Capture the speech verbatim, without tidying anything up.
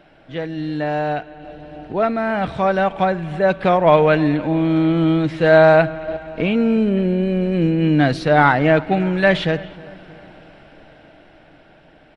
جل وما خلق الذكر والأنثى إن سعيكم لشتى